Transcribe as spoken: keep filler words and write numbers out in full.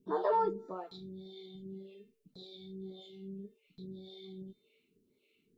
Ну домой спать.